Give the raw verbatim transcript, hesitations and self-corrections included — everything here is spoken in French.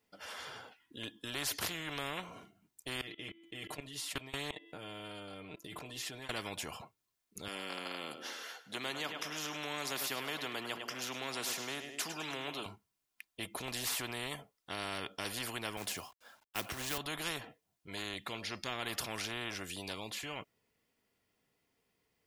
L'esprit humain est, est, est conditionné, euh, est conditionné à l'aventure. Euh, de manière plus ou moins affirmée, de manière plus ou moins assumée, tout le monde est conditionné à, à vivre une aventure. À plusieurs degrés. Mais quand je pars à l'étranger, je vis une aventure.